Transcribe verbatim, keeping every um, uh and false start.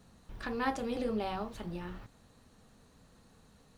ครั้งหน้าจะไม่ลืมแล้วสัญญา